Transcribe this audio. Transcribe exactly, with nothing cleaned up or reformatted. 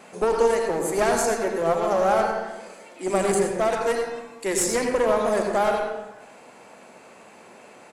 voto de confianza que te vamos a dar y manifestarte que siempre vamos a estar